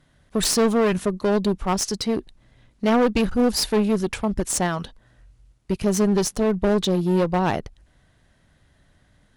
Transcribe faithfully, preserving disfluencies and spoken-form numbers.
For silver and for gold do prostitute. Now it behooves for you the trumpet sound, because in this third bowl ye abide.